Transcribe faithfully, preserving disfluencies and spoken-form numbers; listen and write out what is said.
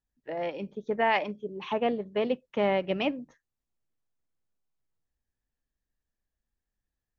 آه، انت كده، انت الحاجة اللي في بالك آه، جماد؟